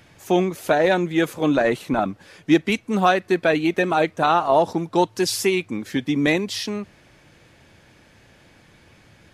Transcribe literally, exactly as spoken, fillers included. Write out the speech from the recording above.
feiern wir Fronleichnam. Wir bitten heute bei jedem Altar auch um Gottes Segen für die Menschen,